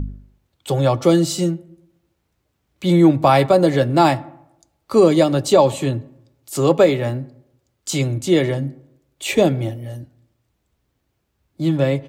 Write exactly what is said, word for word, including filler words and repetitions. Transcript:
总要专心，并用百般的忍耐、各样的教训责备人、警戒人、劝勉人。因为